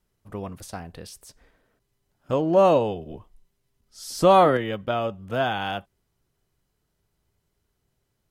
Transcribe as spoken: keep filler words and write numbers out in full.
to one of the scientists. Hello. Sorry about that.